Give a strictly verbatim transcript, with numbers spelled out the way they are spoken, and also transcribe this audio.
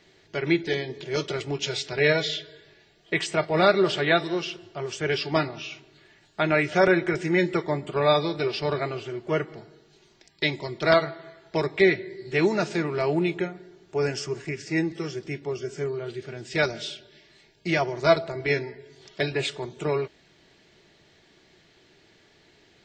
Permite, entre otras muchas tareas, extrapolar los hallazgos a los seres humanos, analizar el crecimiento controlado de los órganos del cuerpo, encontrar por qué de una célula única pueden surgir cientos de tipos de células diferenciadas y abordar también el descontrol